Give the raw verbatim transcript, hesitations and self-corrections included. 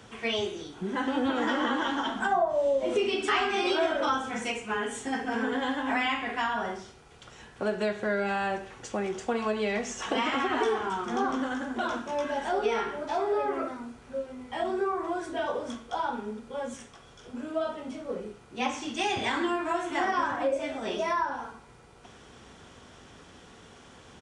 Crazy. Oh. If you could I did Eagle Falls for six months. Right after college. I lived there for uh, twenty, twenty-one years. Wow. yeah. Eleanor, Eleanor Roosevelt was um was grew up in Tivoli. Yes, she did. Eleanor Roosevelt yeah, grew up in Tivoli. Yeah.